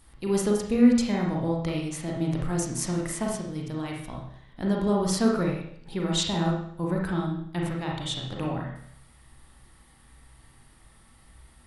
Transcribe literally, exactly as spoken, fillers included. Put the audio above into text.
It was those very terrible old days that made the present so excessively delightful, and the blow was so great, he rushed out, overcome, and forgot to shut the door.